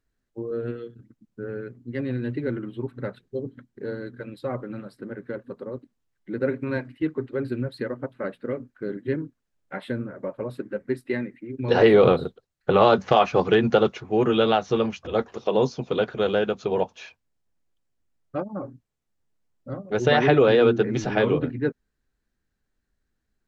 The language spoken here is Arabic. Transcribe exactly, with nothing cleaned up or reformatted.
و آه، يعني نتيجة للظروف بتاعت الشغل، آه، كان صعب إن أنا أستمر فيها الفترات، لدرجة إن أنا كتير كنت بلزم نفسي أروح أدفع اشتراك الجيم عشان أبقى خلاص اتدبست يعني فيه وما أروحش ايوه، خالص. اللي هو ادفع شهرين ثلاث شهور اللي انا عسل اشتركت خلاص، وفي الاخر الاقي نفسي ما رحتش. آه آه بس هي وبعدين حلوه، هي ال- بتدبيسه العروض حلوه. الجديدة